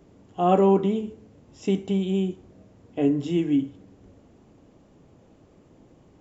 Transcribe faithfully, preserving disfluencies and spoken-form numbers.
R O D C T E and G V